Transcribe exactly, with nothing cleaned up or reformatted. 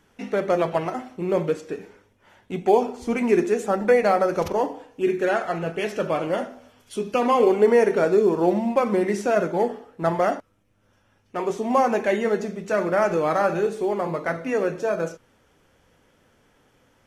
பேப்பர்ல பண்ணா இன்னும் பெஸ்ட். இப்போ சுருங்கிருச்சு. சன்ட்ரைட் ஆனதுக்கு அப்புறம் இருக்கிற அந்த பேஸ்ட பாருங்க, சுத்தமா ஒண்ணுமே இருக்காது, ரொம்ப மெலிசா இருக்கும். நம்ம நம்ம சும்மா அந்த கையை வச்சு பிச்சா கூட அது வராது. சோ நம்ம கத்திய வச்சு அதை